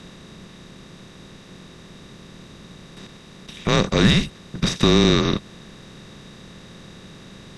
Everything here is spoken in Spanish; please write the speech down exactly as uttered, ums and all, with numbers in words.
Ah, ahí está.